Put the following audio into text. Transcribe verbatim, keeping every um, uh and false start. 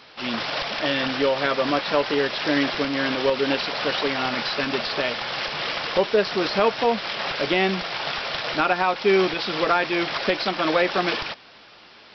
and you'll have a much healthier experience when you're in the wilderness, especially on an extended stay. Hope this was helpful. Again, not a how-to. This is what I do. Take something away from it.